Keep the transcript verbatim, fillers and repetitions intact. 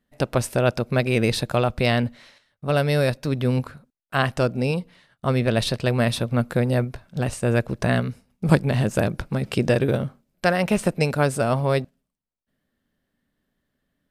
tapasztalatok, megélések alapján valami olyat tudjunk átadni, amivel esetleg másoknak könnyebb lesz ezek után, vagy nehezebb, majd kiderül. Talán kezdhetnénk azzal, hogy